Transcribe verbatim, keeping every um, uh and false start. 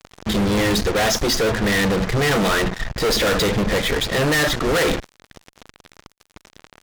you can use the Raspisto command of the command line to start taking pictures, and that's great.